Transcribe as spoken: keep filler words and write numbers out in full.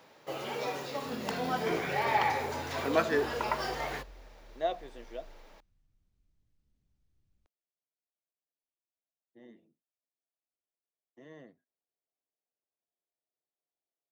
Ne yapıyorsun şu an? Hmm. Hmm.